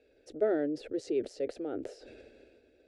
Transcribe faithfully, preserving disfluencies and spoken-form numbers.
Burns received six months.